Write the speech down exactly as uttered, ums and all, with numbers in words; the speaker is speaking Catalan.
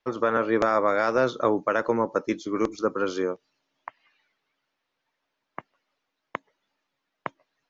Els van arribar a vegades a operar com a petits grups de pressió.